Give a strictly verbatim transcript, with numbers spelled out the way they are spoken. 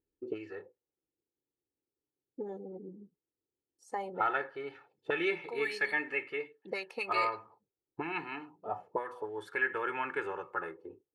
चीज़ है। हुँ, सही में। हालाँकि चलिए एक कोई नहीं, सेकंड देखिए अ, देखेंगे। हुँ, हुँ, ऑफ़ कोर्स उसके लिए डोरेमोन की ज़रूरत पड़ेगी।